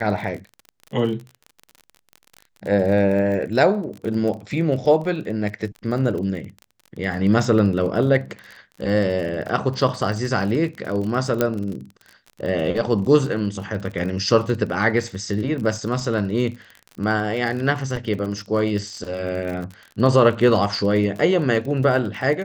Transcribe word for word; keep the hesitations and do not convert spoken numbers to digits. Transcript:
على حاجة قول. آه لو الم... في مقابل انك تتمنى الأمنية، يعني مثلا لو قالك آه اخد شخص عزيز عليك، او مثلا آه ياخد جزء من صحتك، يعني مش شرط تبقى عاجز في السرير، بس مثلا ايه، ما يعني نفسك يبقى مش كويس، آه نظرك يضعف شوية، ايا ما يكون بقى الحاجة.